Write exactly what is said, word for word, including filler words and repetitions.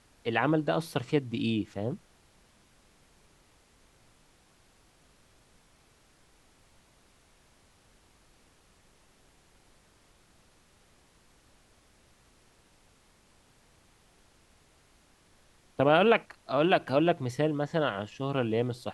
العمل ده اثر فيها قد ايه، فاهم؟ طب اقول لك اقول لك اقول لك مثال مثلا على الشهرة اللي هي مش صح.